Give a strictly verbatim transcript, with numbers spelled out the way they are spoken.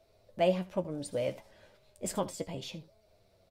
they have problems with is constipation.